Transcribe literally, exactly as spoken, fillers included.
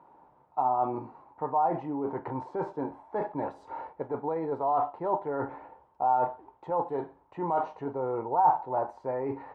um, provides you with a consistent thickness. If the blade is off kilter, uh, tilt it too much to the left, let's say,